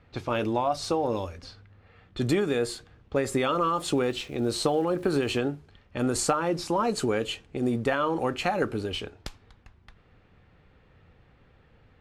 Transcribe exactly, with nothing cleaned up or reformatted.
to find lost solenoids. To do this, place the on-off switch in the solenoid position and the side slide switch in the down or chatter position.